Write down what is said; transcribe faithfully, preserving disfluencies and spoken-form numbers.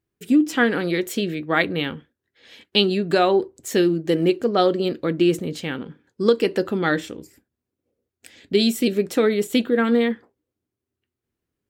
If you turn on your T V right now and you go to the Nickelodeon or Disney Channel, look at the commercials. Do you see Victoria's Secret on there?